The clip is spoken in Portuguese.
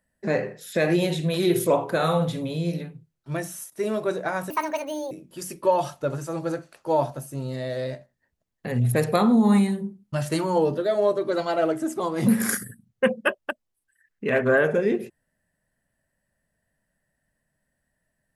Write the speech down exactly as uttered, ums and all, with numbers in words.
Fe- Farinha de milho, flocão de milho. Mas tem uma coisa. Ah, você faz uma coisa de. Que se corta, você faz uma coisa que corta, assim. É... A gente faz pamonha. Mas tem uma outra, é uma outra coisa amarela que vocês comem. E agora tá difícil.